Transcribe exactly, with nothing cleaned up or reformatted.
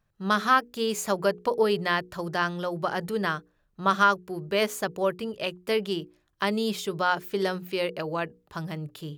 ꯃꯍꯥꯛꯀꯤ ꯁꯧꯒꯠꯄ ꯑꯣꯏꯅ ꯊꯧꯗꯥꯡ ꯂꯧꯕ ꯑꯗꯨꯅ ꯃꯍꯥꯛꯄꯨ ꯕꯦꯁꯠ ꯁꯄꯣꯔꯇꯤꯡ ꯑꯦꯛꯇꯔꯒꯤ ꯑꯅꯤꯁꯨꯕ ꯐꯤꯜꯝꯐꯦꯌꯔ ꯑꯦꯋꯥꯔꯗ ꯐꯪꯍꯟꯈꯤ꯫